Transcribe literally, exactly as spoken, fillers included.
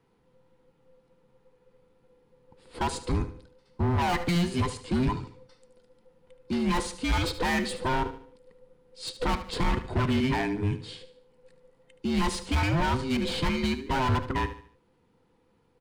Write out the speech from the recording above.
First, what is E S Q? E S Q stands for Structured Query Language. E S Q was initially developed